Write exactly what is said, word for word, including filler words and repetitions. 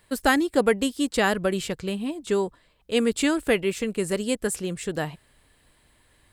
ہندوستانی کبڈی کی چار بڑی شکلیں ہیں جو امیچور فیڈریشن کے ذریعے تسلیم شدہ ہیں۔